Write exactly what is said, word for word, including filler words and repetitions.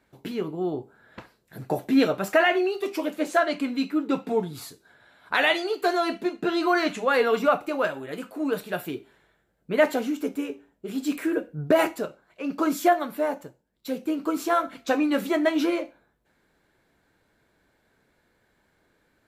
Pire, gros. Encore pire, parce qu'à la limite, tu aurais fait ça avec un véhicule de police. À la limite, on aurait pu un peu rigoler, tu vois, et on aurait dit, ah putain, ouais, ouais, il a des couilles, ce qu'il a fait. Mais là, tu as juste été ridicule, bête, inconscient, en fait. Tu as été inconscient, tu as mis une vie en danger.